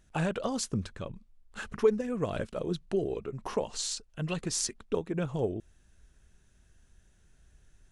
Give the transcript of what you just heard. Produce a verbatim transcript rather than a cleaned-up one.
I had asked them to come, but when they arrived I was bored and cross and like a sick dog in a hole.